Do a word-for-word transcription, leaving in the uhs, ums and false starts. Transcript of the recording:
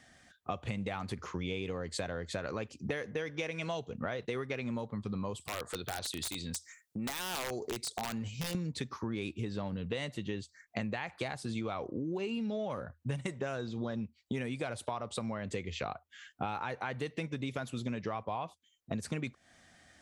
a pin down to create or et cetera, et cetera. Like they're, they're getting him open, right? They were getting him open for the most part for the past two seasons. Now it's on him to create his own advantages, and that gasses you out way more than it does when, you know, you got to spot up somewhere and take a shot. Uh, I, I did think the defense was going to drop off, and it's going to be